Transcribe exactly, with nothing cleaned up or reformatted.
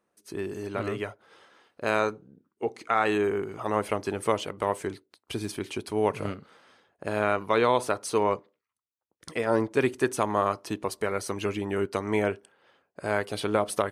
i La Liga. Mm. Eh, och är ju, han har ju framtiden för sig. Bara fyllt, precis fyllt tjugotvå år tror jag. Mm. Eh, vad jag har sett så är han inte riktigt samma typ av spelare som Jorginho, utan mer eh, kanske löpstark